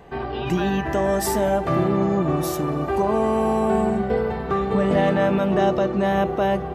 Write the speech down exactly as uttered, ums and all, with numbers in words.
Dito sa puso ko wala namang dapat na pag